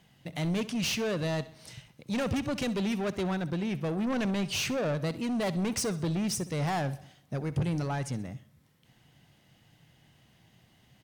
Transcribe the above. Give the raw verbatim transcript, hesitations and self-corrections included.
and making sure that, you know, people can believe what they want to believe, but we want to make sure that in that mix of beliefs that they have, that we're putting the light in there.